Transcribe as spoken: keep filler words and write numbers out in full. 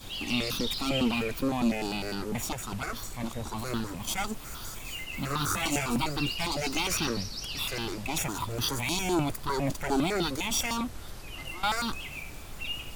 שהתקלנו בה אתמול בסוף הבית, ואנחנו חוזרים עכשיו. ברמחה זה עבודה בנפל לגשם, של גשם, אנחנו משוועים, מתפעמים לגשם, אבל